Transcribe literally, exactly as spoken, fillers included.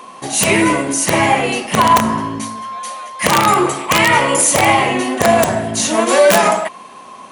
You take off, come and take the trouble.